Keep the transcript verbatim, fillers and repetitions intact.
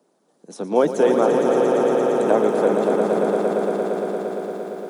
Så mooi thema. En daar wil ik verder met jou.